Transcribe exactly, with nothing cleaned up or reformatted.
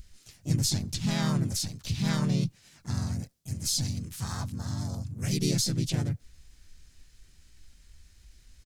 in the same town, in the same county, uh, in the same five-mile radius of each other.